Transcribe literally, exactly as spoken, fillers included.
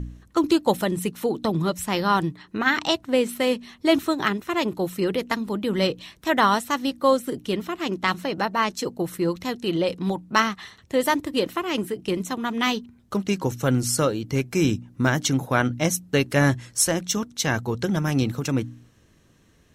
Công ty cổ phần dịch vụ tổng hợp Sài Gòn, mã ét vê xê, lên phương án phát hành cổ phiếu để tăng vốn điều lệ. Theo đó, Savico dự kiến phát hành tám phẩy ba mươi ba triệu cổ phiếu theo tỷ lệ một ba, thời gian thực hiện phát hành dự kiến trong năm nay. Công ty cổ phần Sợi Thế Kỷ, mã chứng khoán ét tê ca sẽ chốt trả cổ tức năm hai nghìn không trăm mười tám.